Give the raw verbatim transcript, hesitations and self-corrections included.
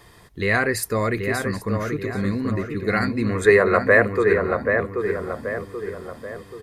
Le aree storiche Le aree sono conosciute come uno dei più grandi musei all'aperto dell'aperto dell'aperto dell'aperto